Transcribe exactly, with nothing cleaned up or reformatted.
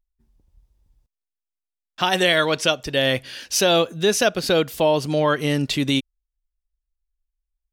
Hi there, what's up today? So this episode falls more into the